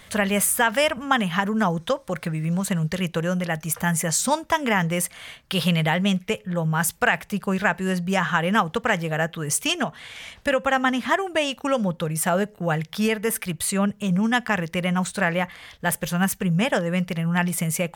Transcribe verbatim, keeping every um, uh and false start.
Australia es saber manejar un auto, porque vivimos en un territorio donde las distancias son tan grandes que generalmente lo más práctico y rápido es viajar en auto para llegar a tu destino. Pero para manejar un vehículo motorizado de cualquier descripción en una carretera en Australia, las personas primero deben tener una licencia de